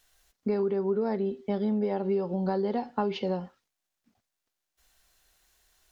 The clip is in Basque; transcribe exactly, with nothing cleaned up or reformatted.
Geure buruari egin behar diogun galdera hauxe da.